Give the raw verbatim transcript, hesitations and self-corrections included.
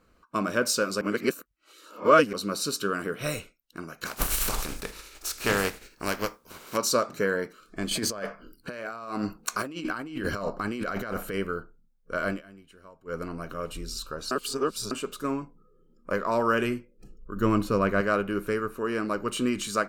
on my headset. I was like, well, it was my sister around here. Hey. And I'm like, God, fucking dick. It's Carrie. I'm like, what? What's up, Carrie? And she's like, hey, um, I need, I need your help. I need, I got a favor that I, I need your help with. And I'm like, oh, Jesus Christ. Our relationship's going, like, already. We're going to, like, I got to do a favor for you. I'm like, what you need? She's like,